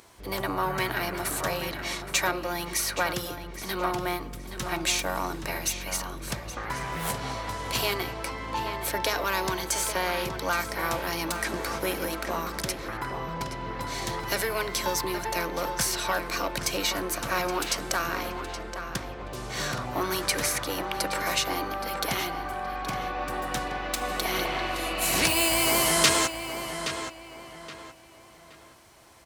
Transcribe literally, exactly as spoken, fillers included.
And in a moment I am afraid, trembling, sweaty. In a moment, I'm sure I'll embarrass myself. Panic. Forget what I wanted to say. Blackout. I am completely blocked. Everyone kills me with their looks, heart palpitations. I want to die, only to escape depression again, again. Feel